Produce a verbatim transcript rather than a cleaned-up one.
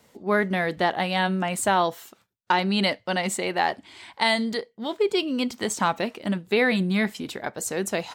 word nerd that I am myself, I mean it when I say that. And we'll be digging into this topic in a very near future episode, so I